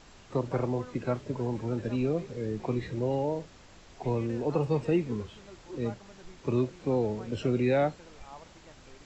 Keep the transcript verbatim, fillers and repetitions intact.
Con Terramont Picard, con Rubén Darío, eh, colisionó con otros dos vehículos, eh, producto de su ebriedad.